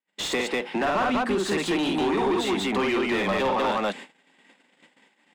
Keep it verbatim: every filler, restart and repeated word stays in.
して長引く責任ご用心というテーマでお話